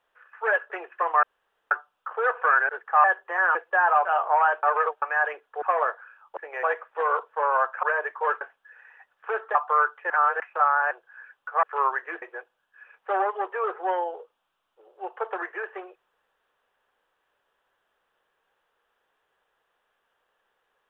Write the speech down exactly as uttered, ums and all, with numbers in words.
split things from our, our clear furnace. Cut down. With that, I'll, uh, I'll add a little. I'm adding color. Like for for our red, of course, split upper tin on the side for reducing it. So what we'll do is we'll we'll put the reducing